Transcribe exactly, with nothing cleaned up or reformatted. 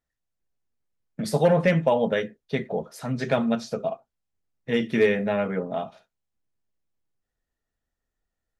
でもそこの店舗はもう大、結構さんじかん待ちとか平気で並ぶような、